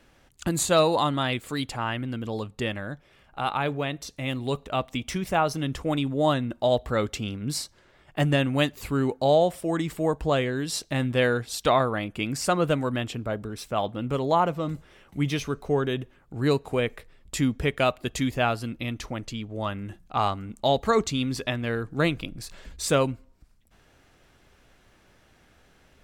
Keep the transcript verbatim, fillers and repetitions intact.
And so on my free time in the middle of dinner, uh, I went and looked up the two thousand twenty-one All-Pro teams, and then went through all forty-four players and their star rankings. Some of them were mentioned by Bruce Feldman, but a lot of them we just recorded real quick to pick up the two thousand twenty-one um, All-Pro teams and their rankings. So